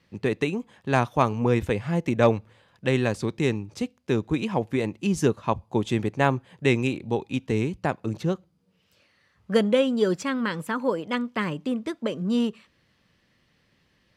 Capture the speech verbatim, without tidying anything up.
Tuệ Tĩnh là khoảng mười phẩy hai tỷ đồng. Đây là số tiền trích từ Quỹ Học viện Y Dược học Cổ truyền Việt Nam đề nghị Bộ Y tế tạm ứng trước. Gần đây, nhiều trang mạng xã hội đăng tải tin tức bệnh nhi